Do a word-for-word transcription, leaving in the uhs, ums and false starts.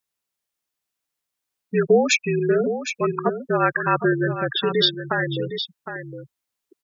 Bürostühle und Kopfhörerkabel sind natürliche Feinde.